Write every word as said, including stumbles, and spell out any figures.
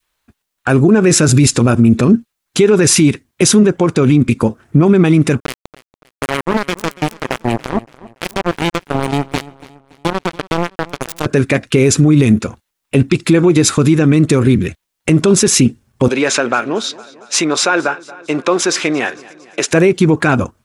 ¿Alguna vez has visto bádminton? Quiero decir, es un deporte olímpico, no me malinterpretes. El que es muy lento. El pickleball es jodidamente horrible. Entonces sí, ¿podría salvarnos? Si nos salva, entonces genial. Estaré equivocado.